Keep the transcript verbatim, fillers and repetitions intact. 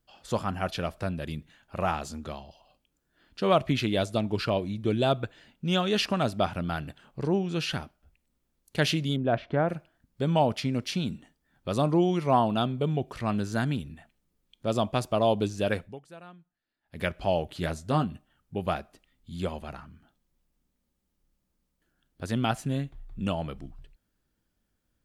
سخن هرچه رفتن در این رزمگاه. چو بر پیش یزدان گشایی دو لب، نیایش کن از بهر من روز و شب. کشیدیم لشکر به ماچین و چین، و از آن روی رانم به مکران زمین. و از آن پس بر آب زره بگذرم، اگر پاک یزدان بود یاورم. پس این متن نامه بود.